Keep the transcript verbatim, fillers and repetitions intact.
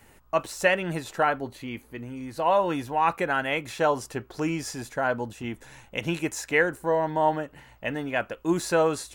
upsetting his tribal chief, and he's always walking on eggshells to please his tribal chief, and he gets scared for a moment, and then you got the Usos